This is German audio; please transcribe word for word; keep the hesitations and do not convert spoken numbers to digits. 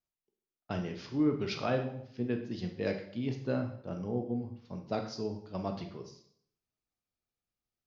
Eine frühe Beschreibung findet sich im Werk Gesta Danorum von Saxo Grammaticus.